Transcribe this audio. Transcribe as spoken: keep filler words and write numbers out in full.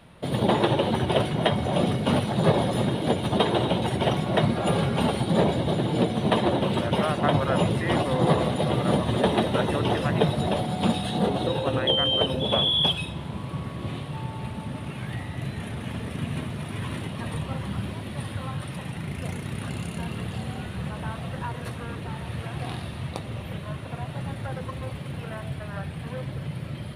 Karena akan berhenti beberapa menit di stasiun Cimahi untuk menaikkan penumpang.